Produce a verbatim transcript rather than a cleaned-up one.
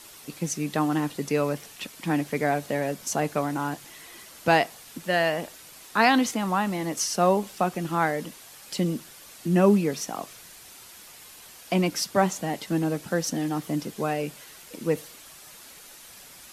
because you don't want to have to deal with tr- trying to figure out if they're a psycho or not. But the I understand why, man. It's so fucking hard to n- know yourself and express that to another person in an authentic way with